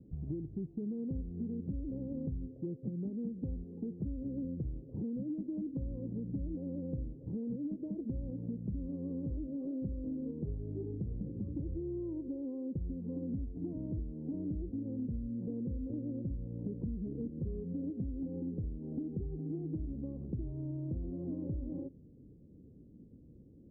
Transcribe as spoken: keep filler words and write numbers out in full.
گل پیش منه تیر دلم یاسم منه دست تو خونه دل باز دلم خونه در دست تو بگو به عاشقای تو همه بیان دیدن من که کوه عشقو ببینم که جشن دل باختم